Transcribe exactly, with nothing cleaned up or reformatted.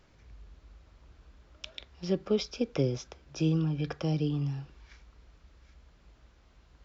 запусти тест дима викторина